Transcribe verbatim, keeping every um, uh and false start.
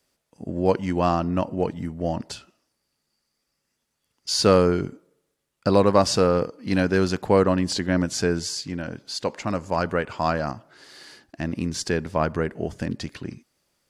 what you are, not what you want. So a lot of us are, you know, there was a quote on Instagram that says, you know, stop trying to vibrate higher and instead vibrate authentically.